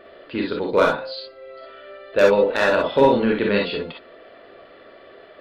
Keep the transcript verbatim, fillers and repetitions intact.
fusible glass that will add a whole new dimension